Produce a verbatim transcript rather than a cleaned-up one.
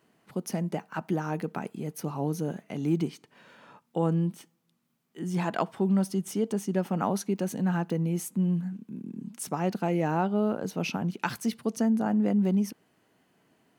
Prozent der Ablage bei ihr zu Hause erledigt. Und sie hat auch prognostiziert, dass sie davon ausgeht, dass innerhalb der nächsten zwei, drei Jahre es wahrscheinlich achtzig Prozent sein werden, wenn nicht